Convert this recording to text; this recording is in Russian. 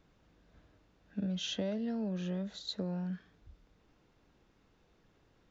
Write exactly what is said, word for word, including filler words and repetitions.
мишеля уже все